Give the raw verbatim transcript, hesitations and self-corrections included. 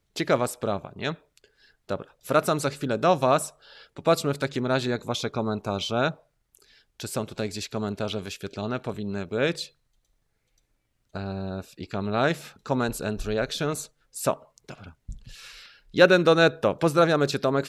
Ciekawa sprawa, nie? Dobra, wracam za chwilę do Was. Popatrzmy w takim razie, jak Wasze komentarze. Czy są tutaj gdzieś komentarze wyświetlone? Powinny być. W Ecam Live. Comments and reactions. Są. Dobra. Jeden do netto. Pozdrawiamy Cię, Tomek.